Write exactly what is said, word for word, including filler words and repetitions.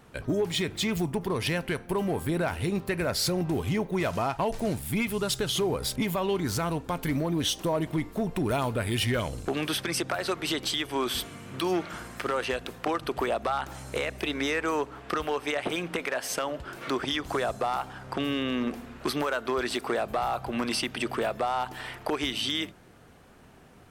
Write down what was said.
O objetivo do projeto é promover a reintegração do Rio Cuiabá ao convívio das pessoas e valorizar o patrimônio histórico e cultural da região. Um dos principais objetivos do projeto Porto Cuiabá é, primeiro, promover a reintegração do Rio Cuiabá com os moradores de Cuiabá, com o município de Cuiabá, corrigir